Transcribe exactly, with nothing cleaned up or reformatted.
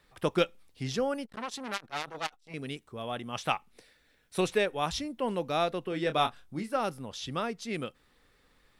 獲得、非常に楽しみなガードがチームに加わりました。そしてワシントンのガードといえばウィザーズの姉妹チーム